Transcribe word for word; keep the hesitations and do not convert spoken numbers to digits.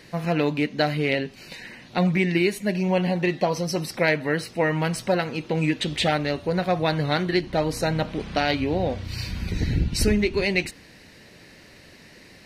mga kalugit, dahil ang bilis, naging one hundred thousand subscribers. four months pa lang itong YouTube channel ko, naka one hundred thousand na po tayo. So hindi ko in